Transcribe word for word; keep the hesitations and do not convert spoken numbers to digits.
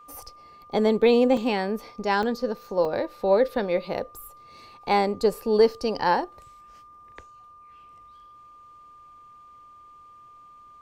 And then bringing the hands down into the floor, forward from your hips, and just lifting up.